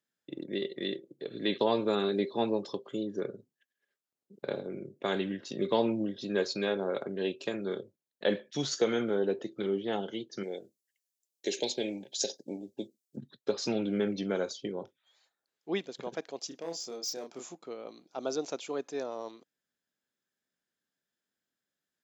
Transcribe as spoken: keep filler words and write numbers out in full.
les les les grandes in les grandes entreprises, heu, hem, enfin les multi les grandes multinationales, heu, américaines, heu, elles poussent quand même, heu, la technologie à un rythme, heu, que je pense même cert beaucoup beaucoup de personnes ont du même du mal à suivre. Oui, parce qu'en fait, quand tu y penses, euh, c'est un peu fou que euh, Amazon, ça a toujours été un,